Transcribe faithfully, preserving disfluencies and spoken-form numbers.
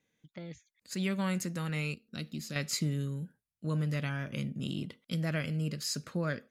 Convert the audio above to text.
this. So you're going to donate, like you said, to women that are in need and that are in need of support.